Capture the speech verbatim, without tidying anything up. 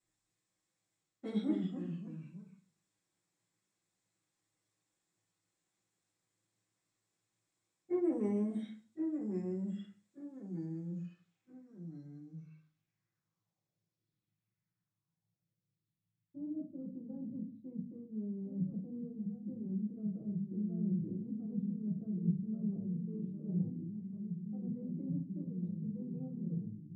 Hı Hı hı. hı, hı hı. Hımm. Hımm. Hımm. Hımm. Öyle pratik ben çok şey sevmiyorum yani kafamı yormak istemiyorum. Biraz da alıştığımdan yapıyorum. Ama şimdi mesela değiştirmem lazım. Değiştiremem. Ama denk gelirse değiştireceğim zaman bir de